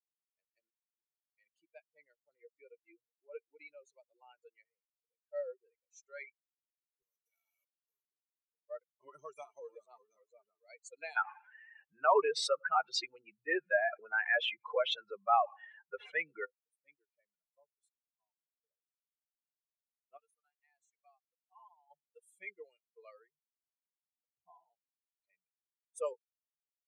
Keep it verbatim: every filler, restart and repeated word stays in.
and, and keep that finger in front of your field of view. What what do you notice about the lines on your hand? Do they curve? Do they go straight? Vertical. Horizontal, horizontal, horizontal, right? So now, notice subconsciously when you did that, when I asked you questions about the finger, the finger came into focus. Notice when I asked you about the palm, the finger went blurry. The palm came in. So